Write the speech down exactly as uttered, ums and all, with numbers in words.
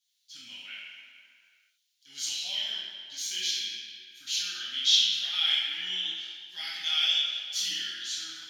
to Moab. It was a hard decision for sure. I mean, she cried real crocodile tears. Her